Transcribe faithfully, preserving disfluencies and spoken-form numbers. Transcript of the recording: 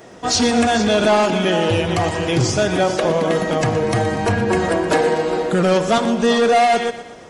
چنن راغلي مخلص لپوتو کړه غم دې رات